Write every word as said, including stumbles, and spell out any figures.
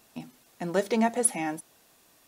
And lifting up his hands,